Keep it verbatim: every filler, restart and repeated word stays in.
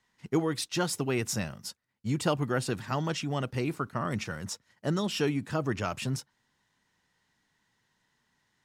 It works just the way it sounds. You tell Progressive how much you want to pay for car insurance, and they'll show you coverage options.